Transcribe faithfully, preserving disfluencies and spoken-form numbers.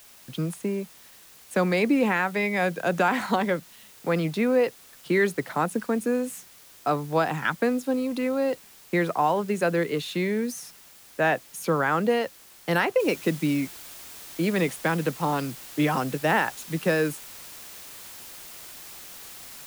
urgency. So maybe having a, a dialogue of when you do it, here's the consequences of what happens when you do it. Here's all of these other issues that surround it. And I think it could be even expounded upon beyond that, because